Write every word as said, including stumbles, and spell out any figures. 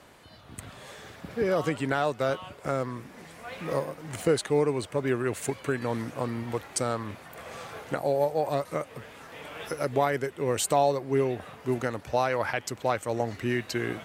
Yeah, I think you nailed that. Um, the first quarter was probably a real footprint on on what um, you know, or, or a, a way that or a style that we we're, we we're going to play or had to play for a long period to